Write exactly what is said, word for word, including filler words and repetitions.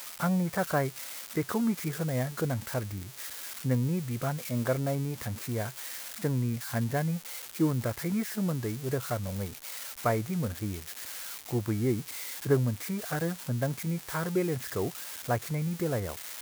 आंनि थाखाय बेखौ मिथिहोनाया गोनांथार दि नोंनि बिबान एंगारनायनि थांखिया जोंनि हान्जानि इयुन दाथायनि सोमोन्दै रोखा नङै बायदि मोनहैयो, गुबैयै रोंमोनथि आरो मोन्दांथिनि थार बेलेन्सखौ लाखिनायनि बेलायाव।